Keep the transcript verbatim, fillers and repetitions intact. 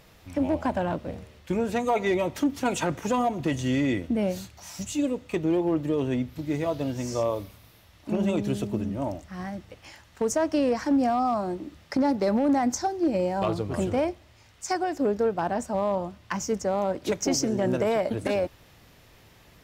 행복하더라고요. 어. 드는 생각이 그냥 튼튼하게 잘 포장하면 되지. 네. 굳이 그렇게 노력을 들여서 이쁘게 해야 되는 생각, 그런 음. 생각이 들었었거든요. 아, 네. 보자기 하면 그냥 네모난 천이에요. 맞아, 맞아. 근데 책을 돌돌 말아서 아시죠? 육십, 칠십 년대. 네.